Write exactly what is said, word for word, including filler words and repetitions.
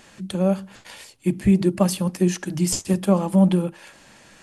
huit heures et puis de patienter jusqu'à dix-sept heures avant de,